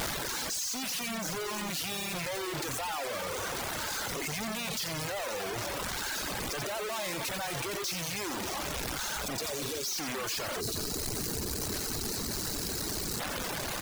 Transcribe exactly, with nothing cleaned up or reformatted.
seeking whom he may devour. You need to know that that lion cannot get to you until he gets to your shepherd.